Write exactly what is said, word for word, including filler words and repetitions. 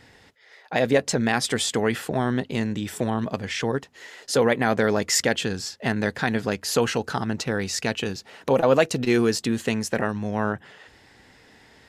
I have yet to master story form in the form of a short. So right now they're like sketches and they're kind of like social commentary sketches. But what I would like to do is do things that are more